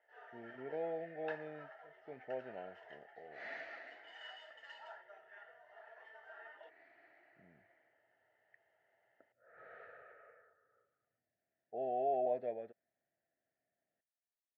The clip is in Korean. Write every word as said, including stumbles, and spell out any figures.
그런 거는 조금 좋아하진 않았어. 어. 음. 어어, 맞아, 맞아.